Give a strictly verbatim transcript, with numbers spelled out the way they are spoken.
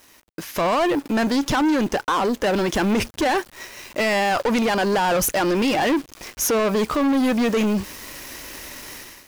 för, men vi kan ju inte allt, även om vi kan mycket, eh, och vill gärna lära oss ännu mer. Så vi kommer ju bjuda in